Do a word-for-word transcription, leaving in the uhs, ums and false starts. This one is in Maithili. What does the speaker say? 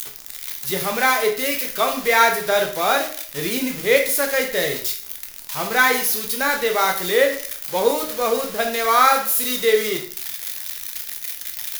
जे हमरा एतेक कम ब्याज दर पर ऋण भेट सकैत अछि। हमरा ई सूचना देबाक लेल बहुत बहुत धन्यवाद श्री देवी।